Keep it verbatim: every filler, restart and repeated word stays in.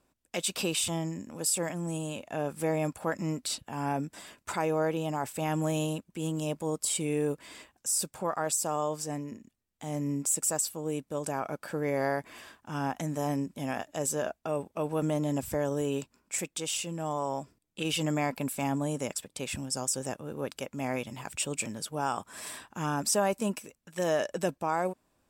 education was certainly a very important um, priority in our family. Being able to support ourselves and and successfully build out a career, uh, and then you know, as a, a a woman in a fairly traditional Asian American family, the expectation was also that we would get married and have children as well. Um, so I think the the bar